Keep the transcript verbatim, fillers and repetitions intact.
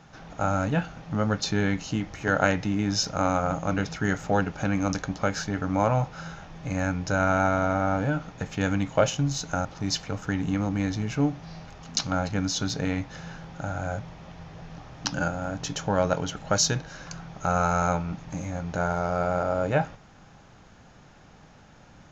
Uh, yeah, remember to keep your I Ds uh, under three or four depending on the complexity of your model. And uh, yeah, if you have any questions, uh, please feel free to email me as usual. Uh, again, this was a uh, uh, tutorial that was requested. Um, and uh, yeah.